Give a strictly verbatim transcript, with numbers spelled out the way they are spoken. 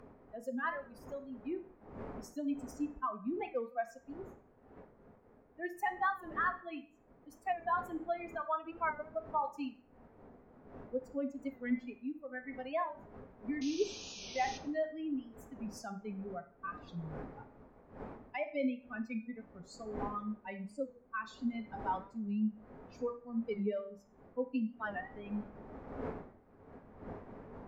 Doesn't matter, we still need you. We still need to see how you make those recipes. There's ten thousand athletes. There's ten thousand players that want to be part of a football team. What's going to differentiate you from everybody else? Your niche definitely needs to be something you are passionate about. I've been a content creator for so long. I am so passionate about doing short form videos, poking fun at things.